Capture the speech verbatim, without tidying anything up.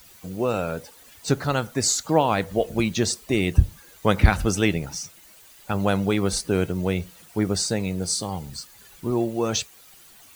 word to kind of describe what we just did when Kath was leading us and when we were stood and we, we were singing the songs. We were worshiping.